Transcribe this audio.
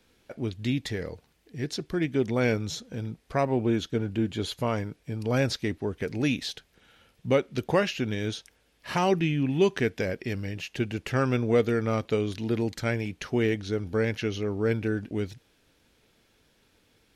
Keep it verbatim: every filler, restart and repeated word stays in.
with detail. It's a pretty good lens and probably is going to do just fine in landscape work at least. But the question is, how do you look at that image to determine whether or not those little tiny twigs and branches are rendered with